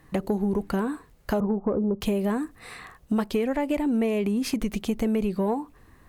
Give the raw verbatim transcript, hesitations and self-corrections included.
ndakuhuruka karuhuko-inĩ kega makĩroragira meri citithikĩte mĩrigo